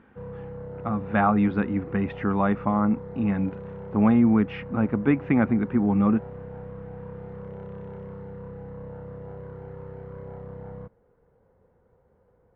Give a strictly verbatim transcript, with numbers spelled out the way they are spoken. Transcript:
uh, values that you've based your life on, and the way in which, like, a big thing I think that people will notice